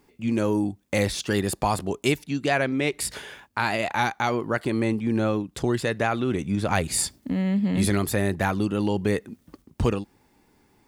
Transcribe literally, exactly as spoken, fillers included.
you know, as straight as possible. If you got a mix, I, I, I would recommend, you know, Tori said dilute it. Use ice. Mm-hmm. You see what I'm saying? Dilute it a little bit. Put a